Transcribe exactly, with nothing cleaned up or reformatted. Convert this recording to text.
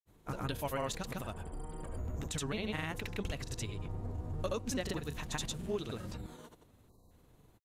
Under forest cover. The terrain adds complexity. Opens that with patches of woodland.